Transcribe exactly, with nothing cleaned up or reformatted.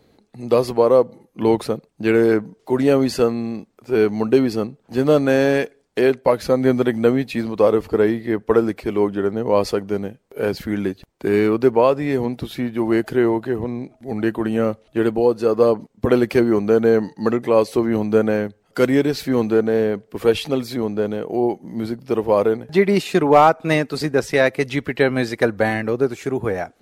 ਦਸ ਬਾਰਾਂ ਲੋਕ ਸਨ, ਜਿਹੜੇ ਕੁੜੀਆਂ ਵੀ ਸਨ ਤੇ ਮੁੰਡੇ ਵੀ ਸਨ, ਜਿਨ੍ਹਾਂ ਨੇ ਇਹ ਪਾਕਿਸਤਾਨ ਦੇ ਅੰਦਰ ਇੱਕ ਨਵੀਂ ਚੀਜ਼ ਮੁਤਾਰਿਫ ਕਰਾਈ ਕਿ ਪੜ੍ਹੇ ਲਿਖੇ ਲੋਕ ਜਿਹੜੇ ਨੇ ਉਹ ਆ ਸਕਦੇ ਨੇ ਇਸ ਫੀਲਡ ਵਿੱਚ। ਤੇ ਉਹਦੇ ਬਾਅਦ ਹੀ ਹੁਣ ਤੁਸੀਂ ਜੋ ਵੇਖ ਰਹੇ ਹੋ ਕਿ ਹੁਣ ਮੁੰਡੇ ਕੁੜੀਆਂ ਜਿਹੜੇ ਬਹੁਤ ਜ਼ਿਆਦਾ ਪੜ੍ਹੇ ਲਿਖੇ ਵੀ ਹੁੰਦੇ ਨੇ, ਮਿਡਲ ਕਲਾਸ ਤੋਂ ਵੀ ਹੁੰਦੇ ਨੇ, ਕਰੀਅਰਿਸਟ ਵੀ ਹੁੰਦੇ ਨੇ, ਪ੍ਰੋਫੈਸ਼ਨਲਸ ਵੀ ਹੁੰਦੇ ਨੇ, ਉਹ ਮਿਊਜ਼ਿਕ ਦੀ ਤਰਫ ਆ ਰਹੇ ਨੇ। ਜਿਹੜੀ ਸ਼ੁਰੂਆਤ ਨੇ ਤੁਸੀਂ ਦੱਸਿਆ ਕਿ ਜੁਪੀਟਰ ਮਿਊਜ਼ੀਕਲ ਬੈਂਡ, ਉਹਦੇ ਤੋਂ ਸ਼ੁਰੂ ਹੋਇਆ,